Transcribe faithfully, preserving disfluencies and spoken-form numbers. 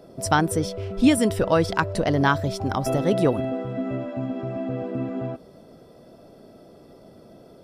zwanzig. Hier sind für euch aktuelle Nachrichten aus der Region.